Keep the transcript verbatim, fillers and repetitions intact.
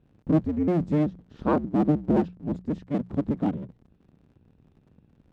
প্রতিদিনের যে স্বাদ মাদক দোষ মস্তিষ্কের ক্ষতি করে।